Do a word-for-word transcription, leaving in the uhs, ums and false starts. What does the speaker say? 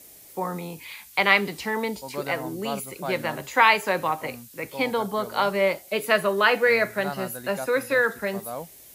for me, and I'm determined to at least give them a try. So I bought the, the Kindle book of it. It says A Library Apprentice, The Sorcerer Prince